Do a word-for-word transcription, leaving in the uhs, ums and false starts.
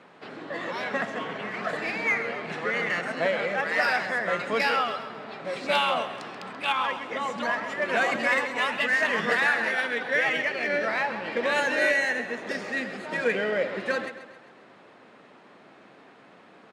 Hey, hey, push it. Go, go. No, you can't. You gotta grab me. Yeah, you gotta grab me. Come on, man. Just, just, just do it. Do it.